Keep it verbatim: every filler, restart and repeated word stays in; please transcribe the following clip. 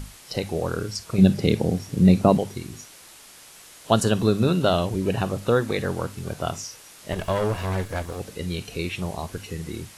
take orders, clean up tables, and make bubble teas. Once in a blue moon, though, we would have a third waiter working with us, and oh how I reveled in the occasional opportunity